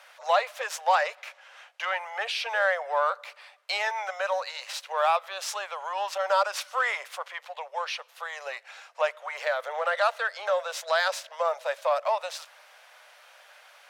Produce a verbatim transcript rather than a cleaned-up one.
Life is like doing missionary work in the Middle East, where obviously the rules are not as free for people to worship freely like we have. And when I got their email this last month, I thought, oh, this is